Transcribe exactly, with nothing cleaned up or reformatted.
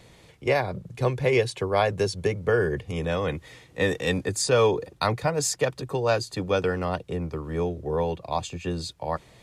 yeah, come pay us to ride this big bird, you know, and, and, and it's so I'm kind of skeptical as to whether or not in the real world ostriches are